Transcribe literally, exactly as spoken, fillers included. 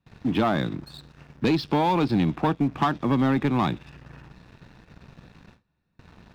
Giants. Baseball is an important part of American life.